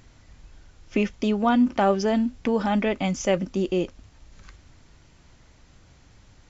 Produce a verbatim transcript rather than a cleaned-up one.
fifty one thousand two hundred and seventy eight